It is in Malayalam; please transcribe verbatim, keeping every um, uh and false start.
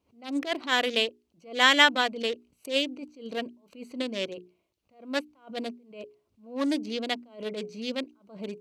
നംഗർഹാറിലെ ജലാലാബാദിലെ സേവ് ദി ചിൽഡ്രൻ ഓഫീസിനു നേരെ ധർമ്മസ്ഥാപനത്തിന്റെ മൂന്ന് ജീവനക്കാരുടെ ജീവൻ അപഹരിച്ച